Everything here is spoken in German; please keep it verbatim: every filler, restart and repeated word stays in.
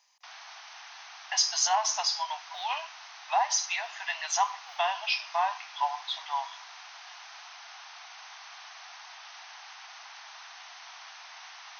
Es besaß das Monopol, Weißbier für den gesamten bayerischen Wald brauen zu dürfen.